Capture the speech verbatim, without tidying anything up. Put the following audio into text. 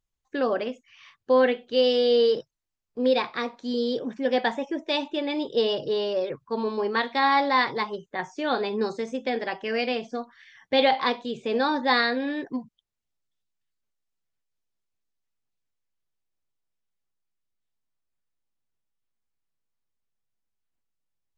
flores, porque mira, aquí lo que pasa es que ustedes tienen eh, eh, como muy marcadas la- las estaciones, no sé si tendrá que ver eso, pero aquí se nos dan,